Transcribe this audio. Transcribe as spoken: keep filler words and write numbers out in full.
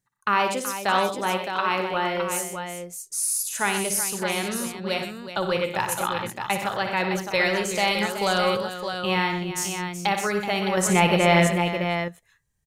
I just I felt just like felt I was, I was trying to swim, swim with, with a weighted vest on. Weighted vest I felt like I was barely staying afloat, and, and everything was negative. negative.